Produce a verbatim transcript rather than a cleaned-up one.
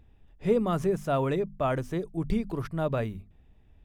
हे माझे सावळे पाडसे उठी कृष्णाबाई